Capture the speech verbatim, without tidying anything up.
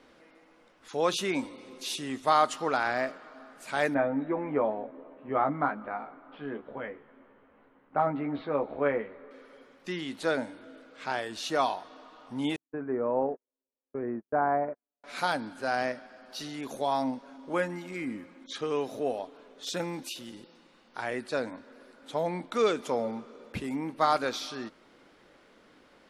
佛性启发出来，才能拥有圆满的智慧。当今社会，地震、海啸、泥石流、水灾、旱灾、饥荒、瘟疫、车祸、身体癌症，从各种频发的事，